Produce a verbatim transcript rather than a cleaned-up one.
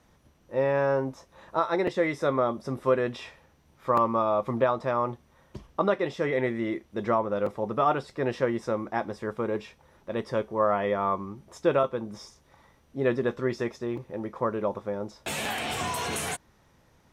And uh, I'm going to show you some um, some footage from uh, from downtown. I'm not going to show you any of the, the drama that unfolded, but I'm just going to show you some atmosphere footage that I took where I um, stood up and, you know, did a three sixty and recorded all the fans.